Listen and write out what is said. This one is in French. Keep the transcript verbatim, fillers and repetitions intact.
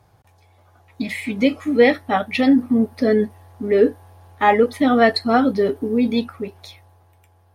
Il fut découvert par John Compton le à l'observatoire de Reedy Creek.